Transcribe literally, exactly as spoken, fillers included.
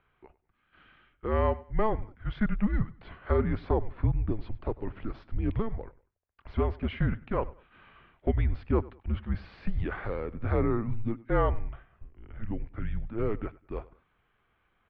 Uh, men hur ser det då ut här i samfunden som tappar flest medlemmar? Svenska kyrkan har minskat, nu ska vi se här, det här är under en, hur lång period är detta?